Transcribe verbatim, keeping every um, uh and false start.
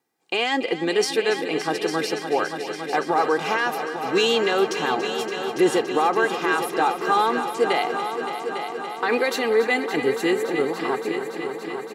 and administrative and customer support. At Robert Half, we know talent. Visit robert half dot com today. I'm Gretchen Rubin, and this is A Little Happier.